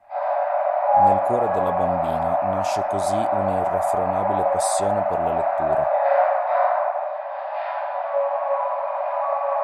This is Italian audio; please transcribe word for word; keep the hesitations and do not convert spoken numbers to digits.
Nel cuore della bambina nasce così una irrefrenabile passione per la lettura.